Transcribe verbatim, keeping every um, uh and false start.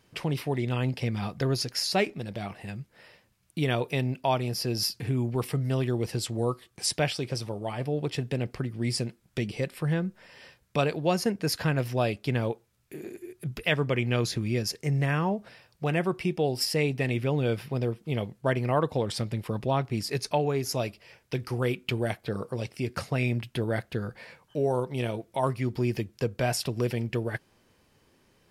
twenty forty-nine came out, there was excitement about him, you know, in audiences who were familiar with his work, especially because of Arrival, which had been a pretty recent big hit for him. But it wasn't this kind of like, you know, everybody knows who he is. And now whenever people say Denis Villeneuve, when they're, you know, writing an article or something for a blog piece, it's always like the great director or like the acclaimed director or, you know, arguably the, the best living director.